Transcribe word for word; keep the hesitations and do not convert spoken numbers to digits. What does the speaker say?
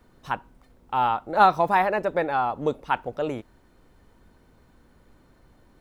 ผัดอ่าขออภัยฮะน่าจะเป็นหมึกผัดผงกะหรี่